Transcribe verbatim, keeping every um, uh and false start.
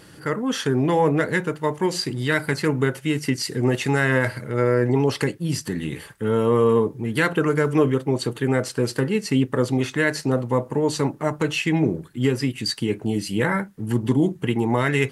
Хороший, но на этот вопрос я хотел бы ответить, начиная э, немножко издали. Э, я предлагаю вновь вернуться в тринадцатое столетие и поразмышлять над вопросом, а почему языческие князья вдруг принимали